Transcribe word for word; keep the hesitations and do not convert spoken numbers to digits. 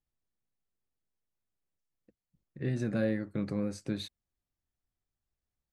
えーじゃあ大学の友達と一緒